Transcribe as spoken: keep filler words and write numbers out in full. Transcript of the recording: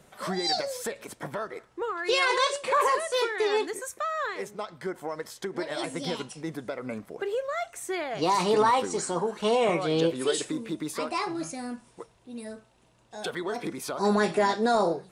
creative. That's sick. It's perverted. Mario. Yeah, that's kind of sick, dude. This is fun. It's not good for him. It's stupid, what and I think it? he has a, needs a better name for it. But he likes it. Yeah, he likes it, so who cares, right, Jeffy, you ready to feed Pee Pee Son? That was, um, you know... Uh, Jeffy, where's Pee Pee Son? Oh my god, no.